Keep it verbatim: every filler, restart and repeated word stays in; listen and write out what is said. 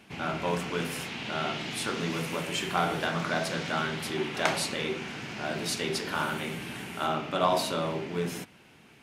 uh, both with uh, certainly with what the Chicago Democrats have done to devastate uh, the state's economy, uh, but also with